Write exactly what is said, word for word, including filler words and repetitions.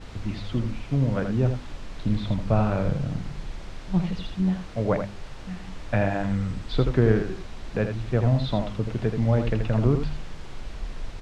des solutions, on va dire, qui ne sont pas... Euh... ancestral. Ouais. ouais. Euh, sauf que la différence entre peut-être moi et quelqu'un d'autre,